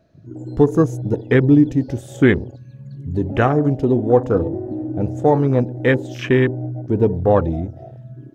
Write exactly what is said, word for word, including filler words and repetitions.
possess the ability to swim. They dive into the water and forming an S shape with a body